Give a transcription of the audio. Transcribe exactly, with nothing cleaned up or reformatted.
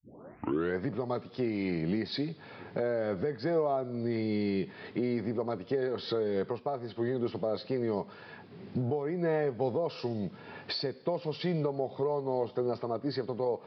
διπλωματική λύση. Ε, δεν ξέρω αν οι, οι διπλωματικές προσπάθειες που γίνονται στο παρασκήνιο μπορεί να ευωδώσουν σε τόσο σύντομο χρόνο ώστε να σταματήσει αυτό το